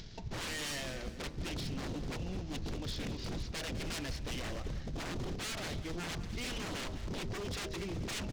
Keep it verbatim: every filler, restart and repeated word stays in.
практично утонув у цю машину, що спереді мене стояла. Удара його відкинуло, і, виходить, він